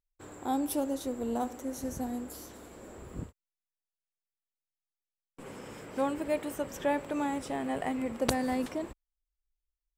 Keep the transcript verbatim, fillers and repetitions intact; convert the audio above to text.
I'm sure that you will love these designs. Don't forget to subscribe to my channel and hit the bell icon.